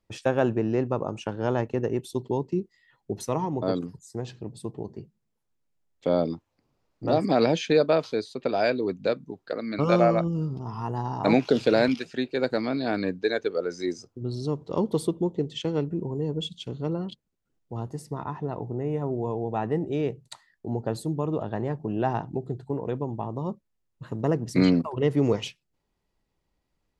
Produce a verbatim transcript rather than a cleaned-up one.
بشتغل بالليل ببقى مشغلها كده ايه بصوت واطي، وبصراحة الموتوسيكلات حلو. ما بتسمعش غير بصوت واطي. فعلا. لا بس. ما لهاش هي بقى في الصوت العالي والدب والكلام من ده، لا لا. اه على ده ممكن في أوطى. الهاند فري كده كمان يعني الدنيا تبقى لذيذة. بالظبط، أوطى صوت ممكن تشغل بيه الأغنية يا باشا تشغلها وهتسمع أحلى أغنية. و- وبعدين إيه، أم كلثوم برضو أغانيها كلها ممكن تكون قريبة من بعضها، واخد بالك، بس مش امم. ولا أغنية فيهم وحشة.